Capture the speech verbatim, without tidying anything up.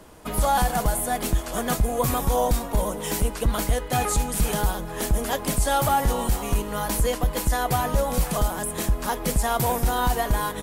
Fara basadi wanakuwa makompo nike maketa chuzia ngakitaba lupi no asepa kitaba lupas ngakitaba onabala